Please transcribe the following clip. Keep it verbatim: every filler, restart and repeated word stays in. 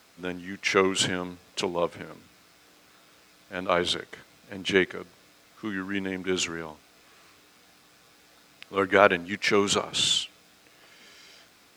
then you chose him to love him. And Isaac and Jacob, who you renamed Israel. Lord God, and you chose us.